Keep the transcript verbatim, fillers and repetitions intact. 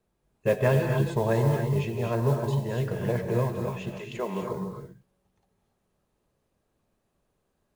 La période de son règne est généralement considérée comme l'âge d'or de l'architecture moghole.